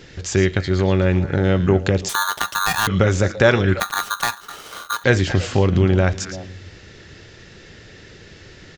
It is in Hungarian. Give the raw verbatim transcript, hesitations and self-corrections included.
cégeket, hogy az online broker bezzeg termelők. Ez is most fordulni látszik.